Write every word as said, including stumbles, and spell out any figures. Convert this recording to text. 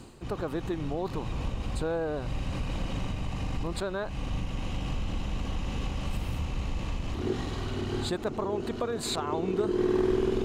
che avete in moto, cioè non ce n'è. Siete pronti per il sound?